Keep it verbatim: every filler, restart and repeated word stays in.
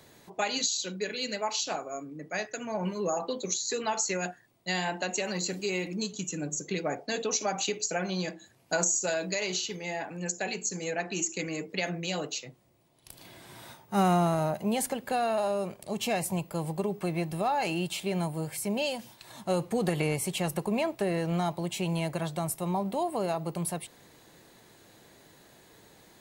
Париж, Берлин и Варшава. Поэтому, ну ладно, тут уж все-навсего Татьяну и Сергея Никитиных заклевать. Но это уж вообще по сравнению с горящими столицами европейскими прям мелочи. Несколько участников группы Ви два и членов их семей подали сейчас документы на получение гражданства Молдовы. Об этом сообщили.